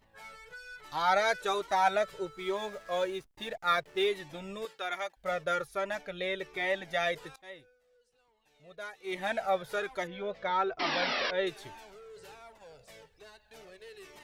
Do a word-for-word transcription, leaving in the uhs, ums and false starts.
आरा चौतालक उपयोग अस्थिर आ तेज दुनू तरहक प्रदर्शनक लेल कयल जाइत छै, मुदा एहन अवसर कहिओ काल अबैत अछि।